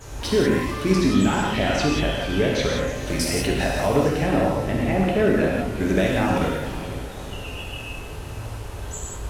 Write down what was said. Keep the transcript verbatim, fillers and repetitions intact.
Security, please do not pass your pet through X-ray. Please take your pet out of the kennel and hand carry them through the magnometer.